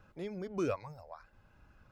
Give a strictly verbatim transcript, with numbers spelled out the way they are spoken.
นี่มึงไม่เบื่อมั้งเหรอวะ